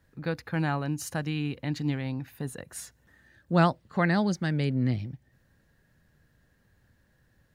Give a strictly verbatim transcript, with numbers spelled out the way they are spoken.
go to Cornell and study engineering physics? Well, Cornell was my maiden name.